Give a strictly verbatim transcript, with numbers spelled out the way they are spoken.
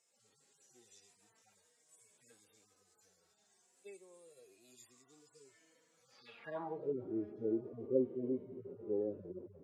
Pero y